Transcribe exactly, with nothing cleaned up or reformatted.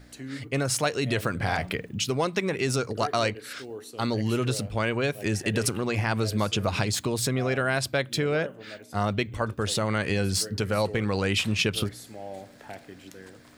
in a slightly different package. The one thing that is a, like I'm a little disappointed with is it doesn't really have as much of a high school simulator aspect to it. Uh, a big part of Persona is developing relationships with